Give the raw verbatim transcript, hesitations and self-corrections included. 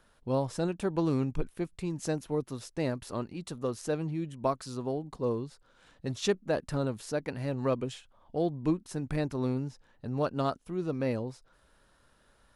Well, Senator Balloon put fifteen cents worth of stamps on each of those seven huge boxes of old clothes and shipped that ton of second-hand rubbish, old boots and pantaloons and what-not through the mails.